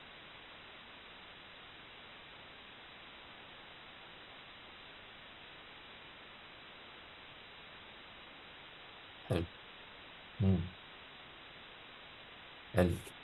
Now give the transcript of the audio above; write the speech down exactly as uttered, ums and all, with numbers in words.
حلو. مم. حلو.